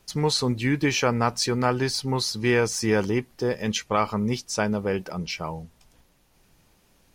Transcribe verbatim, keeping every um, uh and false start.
Rassismus und jüdischer Nationalismus, wie er sie erlebte, entsprachen nicht seiner Weltanschauung.